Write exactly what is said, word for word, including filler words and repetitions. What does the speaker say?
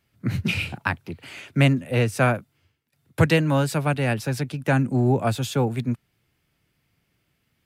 Agtigt. Men øh, så på den måde, så var det altså, så gik der en uge, og så så vi den